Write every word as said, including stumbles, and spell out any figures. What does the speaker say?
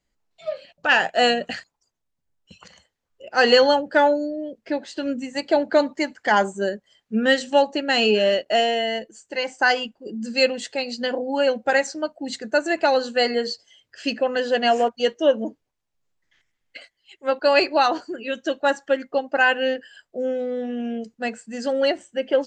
Pá, ah, olha, ele é um cão que eu costumo dizer que é um cão de ter de casa, mas volta e meia, uh, estressa aí de ver os cães na rua, ele parece uma cusca. Estás a ver aquelas velhas que ficam na janela o dia todo? O meu cão é igual. Eu estou quase para lhe comprar eh, um, como é que se diz? Um lenço daqueles